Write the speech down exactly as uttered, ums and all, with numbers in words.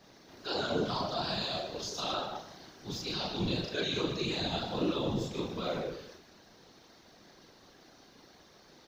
colour ना होता है, उसका उसके हाथों में हथकड़ी होती है और लोग उसके ऊपर